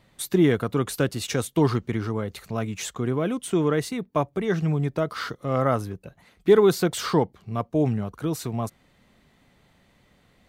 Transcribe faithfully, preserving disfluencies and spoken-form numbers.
Индустрия, которая, кстати, сейчас тоже переживает технологическую революцию, в России по-прежнему не так уж развита. Первый секс-шоп, напомню, открылся в Москве